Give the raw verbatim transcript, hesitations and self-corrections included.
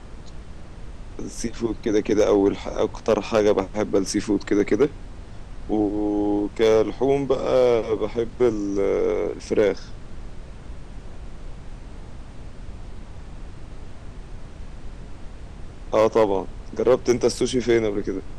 السي فود كده كده اول ح- اكتر حاجة بحب السي فود كده كده. وكلحوم بقى بحب ال- الفراخ. اه طبعا. جربت انت السوشي فين قبل كده؟